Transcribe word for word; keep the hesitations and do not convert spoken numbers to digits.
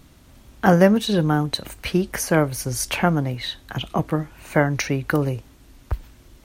A limited amount of peak services terminate at Upper Ferntree Gully.